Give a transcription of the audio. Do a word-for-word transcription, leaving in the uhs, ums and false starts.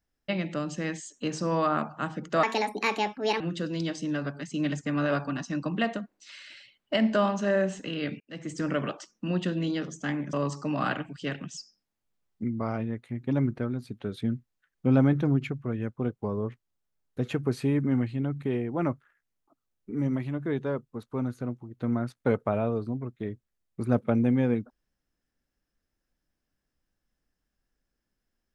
Entonces, eso a- afectó a que, los- a que hubiera muchos niños sin, las vac- sin el esquema de vacunación completo. Entonces, eh, existe un rebrote. Muchos niños están todos como a refugiarnos. Vaya, qué, qué lamentable situación. Lo lamento mucho por allá por Ecuador. De hecho, pues sí, me imagino que, bueno, me imagino que ahorita pues pueden estar un poquito más preparados, ¿no? Porque pues la pandemia del